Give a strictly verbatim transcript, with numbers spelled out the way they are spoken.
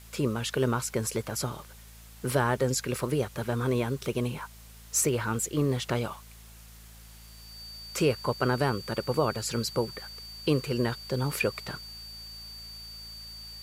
timmar skulle masken slitas av. Världen skulle få veta vem han egentligen är. Se hans innersta jag. Tekopparna väntade på vardagsrumsbordet, intill nötterna och frukten.